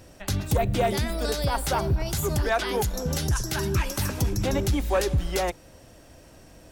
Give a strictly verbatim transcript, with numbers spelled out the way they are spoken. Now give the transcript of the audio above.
Check it, used to the salsa. Roberto. And the key for the piano.